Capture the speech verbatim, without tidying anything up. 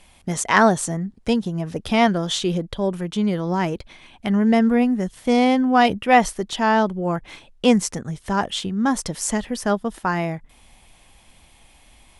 Miss Allison, thinking of the candles she had told Virginia to light, and remembering the thin white dress the child wore, instantly thought she must have set herself afire.